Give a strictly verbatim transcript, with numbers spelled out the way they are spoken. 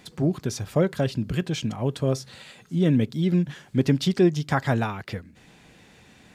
Das Buch des erfolgreichen britischen Autors Ian McEwan mit dem Titel Die Kakerlake.